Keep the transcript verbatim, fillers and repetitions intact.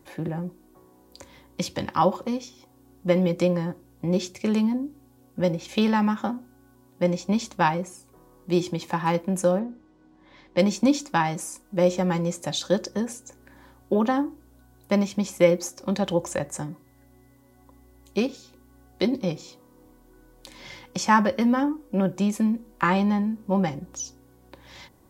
fühle. Ich bin auch ich, wenn mir Dinge nicht gelingen, wenn ich Fehler mache, wenn ich nicht weiß, wie ich mich verhalten soll, wenn ich nicht weiß, welcher mein nächster Schritt ist oder wenn ich mich selbst unter Druck setze. Ich bin ich. Ich habe immer nur diesen einen Moment.